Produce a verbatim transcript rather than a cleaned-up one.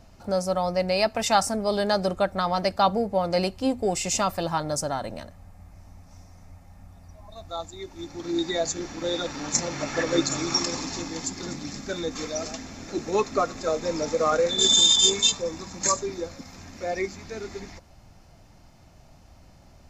नज़र आउंदे ने, या प्रशासन वालों इन्हां दुर्घटनावां दे काबू पाउण दे लई की कोशिशां फिलहाल नज़र आ रही ने? दस दिए फरीदकोट एरिया ऐसे पूरा जो मौसम बदलवाई चाहिए ने पिछले देख सकते हैं व्हीकल ने जो वो बहुत घट चलते नज़र आ रहे हैं क्योंकि धुंध सुबह तो ही है पै रही सी।